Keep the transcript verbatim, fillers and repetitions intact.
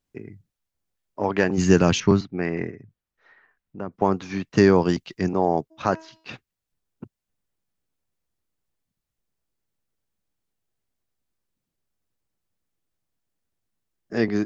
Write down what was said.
et organiser la chose, mais d'un point de vue théorique et non pratique. Ex-